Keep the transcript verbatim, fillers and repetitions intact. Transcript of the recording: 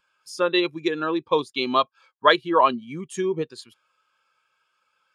Sunday if we get an early post game up right here on YouTube. Hit the subscribe.